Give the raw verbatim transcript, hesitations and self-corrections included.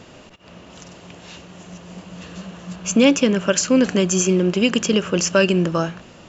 снятие на форсунок на дизельном двигателе фольксваген два